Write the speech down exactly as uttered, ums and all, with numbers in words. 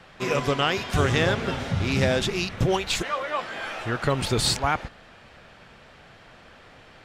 Of the night for him. He has eight points. Here comes the slap.